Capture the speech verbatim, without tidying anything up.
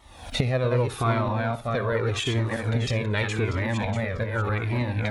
She had a little file out that right shoe contained nitrate of ammo in her right hand.